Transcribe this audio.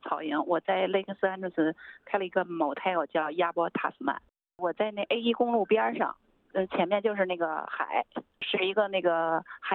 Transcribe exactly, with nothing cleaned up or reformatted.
草营，我在雷克斯安顿斯开了一个 motel 叫亚波塔斯曼，我在那 A 一公路边上，呃，前面就是那个海，是一个那个海。